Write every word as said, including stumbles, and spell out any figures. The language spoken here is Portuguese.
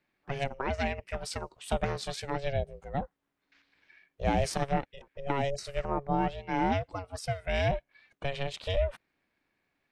Vai gerando mais ainda porque você não soube raciocinar direito, entendeu? E aí isso vira, e aí isso vira uma bola de neve. Quando você vê, tem gente que